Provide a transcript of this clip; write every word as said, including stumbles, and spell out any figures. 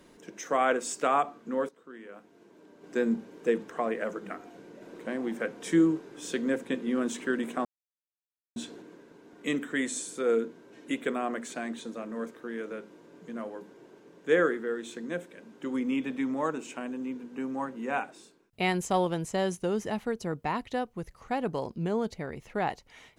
to try to stop North Korea than they've probably ever done. Okay, we've had two significant U N Security Council increase uh, economic sanctions on North Korea that, you know, were very, very significant. Do we need to do more? Does China need to do more? Yes. And Sullivan says those efforts are backed up with credible military threat.